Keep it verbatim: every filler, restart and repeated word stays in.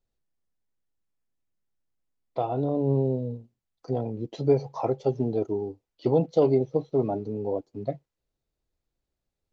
나는 그냥 유튜브에서 가르쳐 준 대로 기본적인 소스를 만드는 것 같은데?